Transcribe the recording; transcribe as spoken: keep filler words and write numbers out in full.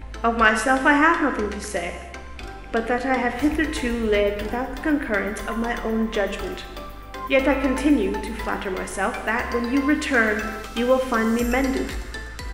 Of myself I have nothing to say, but that I have hitherto lived without the concurrence of my own judgment. Yet I continue to flatter myself that when you return, you will find me mended,